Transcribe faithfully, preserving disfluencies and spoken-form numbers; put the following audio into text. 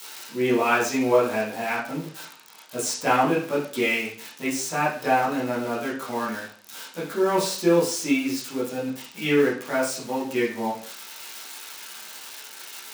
Realizing what had happened, astounded but gay, they sat down in another corner. The girl still seized with an irrepressible giggle.